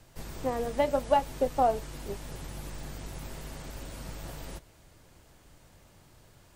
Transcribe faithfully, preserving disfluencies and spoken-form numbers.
Nowego władcy Polski.